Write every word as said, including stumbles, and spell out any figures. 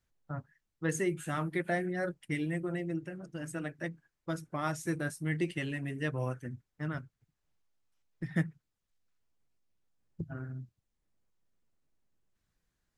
हाँ। वैसे एग्जाम के टाइम यार खेलने को नहीं मिलता है ना, तो ऐसा लगता है बस पाँच से दस मिनट ही खेलने मिल जाए बहुत है है ना। हाँ।